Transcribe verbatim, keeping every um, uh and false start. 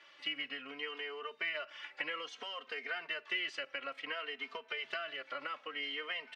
dell'Unione Europea e nello sport grande attesa per la finale di Coppa Italia tra Napoli e Juventus.